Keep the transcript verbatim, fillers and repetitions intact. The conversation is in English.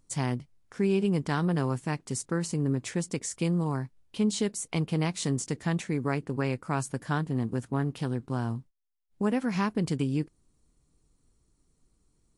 head, creating a domino effect dispersing the matristic skin lore, kinships, and connections to country right the way across the continent with one killer blow. Whatever happened to the U